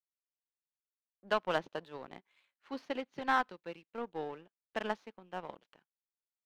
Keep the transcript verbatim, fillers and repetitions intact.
Dopo la stagione, fu selezionato per i Pro Bowl per la seconda volta.